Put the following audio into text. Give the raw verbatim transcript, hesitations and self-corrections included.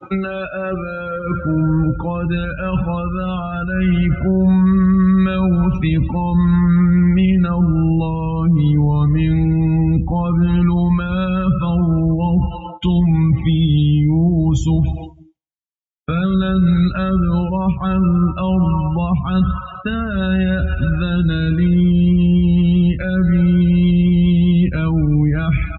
إن أباكم قد أخذ عليكم موثقا من الله ومن قبل ما فرطتم في يوسف فلن أبرح الأرض حتى يأذن لي أبي أو يحيى